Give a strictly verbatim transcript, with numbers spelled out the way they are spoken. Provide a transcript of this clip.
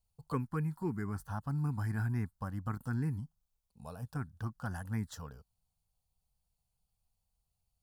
कम्पनीको व्यवस्थापनमा भइरहने परिवर्तनले नि मलाई त ढुक्क लाग्नै छोड्यो।